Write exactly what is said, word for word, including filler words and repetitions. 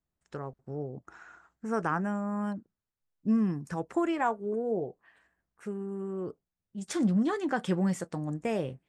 더라고. 그래서 나는 음, 더 폴이라고 그 이천육 년인가 개봉했었던 건데